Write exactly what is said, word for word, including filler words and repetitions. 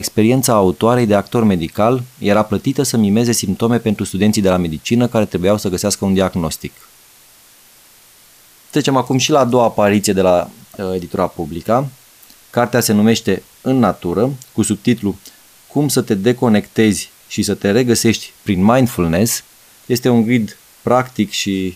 Experiența autoarei de actor medical era plătită să mimeze simptome pentru studenții de la medicină care trebuiau să găsească un diagnostic. Trecem acum și la a doua apariție de la uh, editura Publica. Cartea se numește În natură, cu subtitlu Cum să te deconectezi și să te regăsești prin mindfulness. Este un ghid practic și